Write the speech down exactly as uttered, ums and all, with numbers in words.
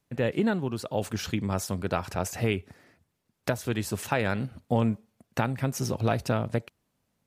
erinnern, wo du es aufgeschrieben hast und gedacht hast, hey, das würde ich so feiern, und dann kannst du es auch leichter weg.